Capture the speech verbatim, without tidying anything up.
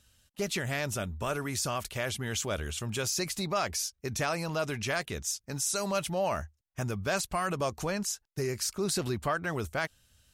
Get your hands on buttery soft cashmere sweaters from just sixty bucks, Italian leather jackets, and so much more. And the best part about Quince, they exclusively partner with Fact.